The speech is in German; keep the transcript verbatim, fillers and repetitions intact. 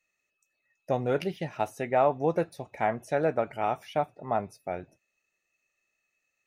Der nördliche Hassegau wurde zur Keimzelle der Grafschaft Mansfeld.